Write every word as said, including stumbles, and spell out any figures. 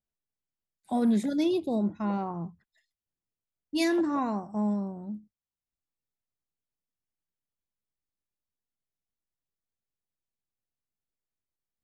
哦，你说那一种跑，鞭跑，哦，